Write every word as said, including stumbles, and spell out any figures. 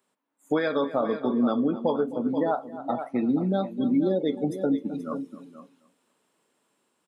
Fue adoptado por una muy pobre familia argelina judía de Constantinopla.